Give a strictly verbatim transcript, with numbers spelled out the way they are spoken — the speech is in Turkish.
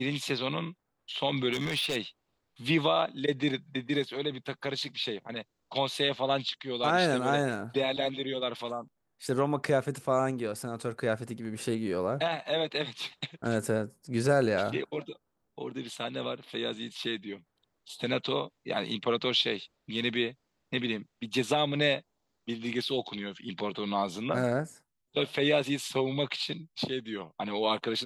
birinci sezonun son bölümü şey Viva Ledires öyle bir karışık bir şey. Hani konseye falan çıkıyorlar aynen, işte böyle aynen. değerlendiriyorlar falan. İşte Roma kıyafeti falan giyiyor. Senatör kıyafeti gibi bir şey giyiyorlar. He, evet evet. Evet evet. Güzel ya. Şey, orada orada bir sahne var. Feyyaz Yiğit şey diyor. Senato yani imparator şey yeni bir ne bileyim bir ceza mı ne bildirgesi okunuyor imparatorun ağzından. Evet. Feyyaz Yiğit savunmak için şey diyor. Hani o arkadaşın